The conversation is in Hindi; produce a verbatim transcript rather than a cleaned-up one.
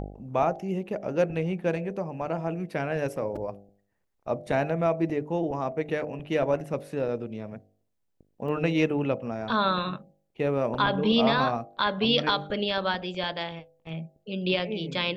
बात ये है कि अगर नहीं करेंगे तो हमारा हाल भी चाइना जैसा होगा। अब चाइना में आप भी देखो, वहां पे क्या है, उनकी आबादी सबसे ज्यादा दुनिया में। उन्होंने ये रूल अपनाया हाँ। कि अब हम लोग अभी आ, ना हाँ अभी हमने अपनी आबादी ज्यादा है, है इंडिया की नहीं चाइना